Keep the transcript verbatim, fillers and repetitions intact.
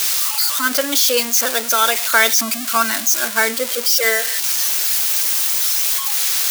Quantum machines have exotic parts and components that are hard to procure.